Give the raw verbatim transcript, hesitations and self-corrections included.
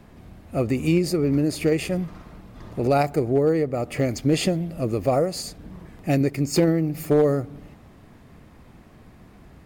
of the ease of administration, the lack of worry about transmission of the virus, and the concern for